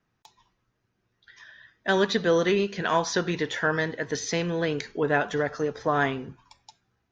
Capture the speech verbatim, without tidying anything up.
Eligibility can also be determined at the same link without directly applying.